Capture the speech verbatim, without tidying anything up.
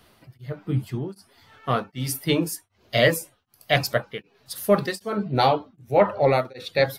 we have to use uh, these things as expected. So for this one, now what all are the steps